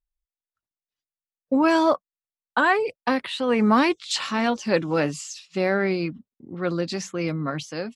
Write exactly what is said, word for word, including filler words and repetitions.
Well, I actually my childhood was very religiously immersive.